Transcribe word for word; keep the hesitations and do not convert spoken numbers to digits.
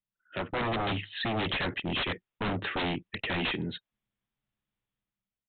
I've won the Senior Championship on three occasions.